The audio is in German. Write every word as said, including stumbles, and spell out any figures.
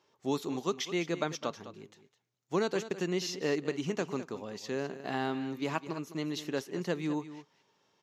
wo es um Rückschläge beim Stottern geht. Wundert euch bitte nicht äh, über die Hintergrundgeräusche. Ähm, wir hatten uns nämlich für das Interview